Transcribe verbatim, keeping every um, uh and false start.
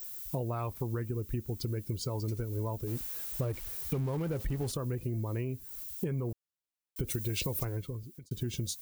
allow for regular people to make themselves independently wealthy. Like, the moment that people start making money in the the traditional financial institutions